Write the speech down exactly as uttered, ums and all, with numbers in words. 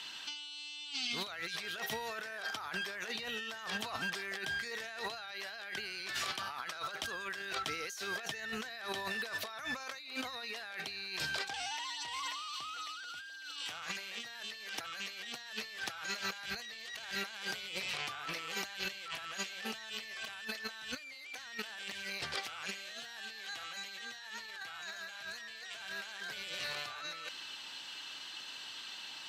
வழியில போற ஆண்களை எல்லாம் வம்பிழுக்கிற வாயாடி ஆணவத்தோடு பேசுவதென்ன உங்க பரம்பரை நோயாடி தானே நானே தனனே நானே தானே நானே தானே தானே நானே தனனே நானே தானே நானே தானே தானே நானே தனனே நானே தானே நானே தானே